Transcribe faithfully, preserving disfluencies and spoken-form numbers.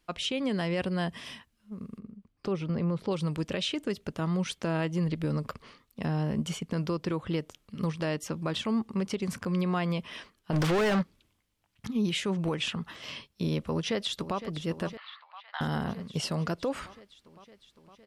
общения, наверное, тоже ему сложно будет рассчитывать, потому что один ребенок действительно до трех лет нуждается в большом материнском внимании, а двое еще в большем. И получается, что папа где-то, если он готов,